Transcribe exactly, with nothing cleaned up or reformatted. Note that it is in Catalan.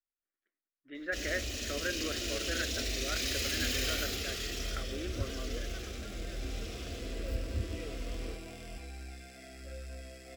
Dins d'aquest s'obren dues portes rectangulars que donen accés als habitatges, avui molt malmès.